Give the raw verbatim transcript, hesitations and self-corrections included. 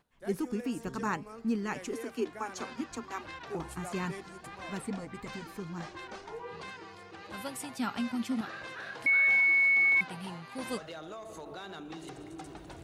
để giúp quý vị và các bạn nhìn lại chuỗi sự kiện quan trọng nhất trong năm của a sê an. Và xin mời biên tập viên Phương Hoa. Vâng, xin chào anh Quang Trung ạ. Tình hình khu vực